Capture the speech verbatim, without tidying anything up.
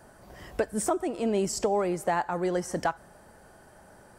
But there's something in these stories that are really seductive.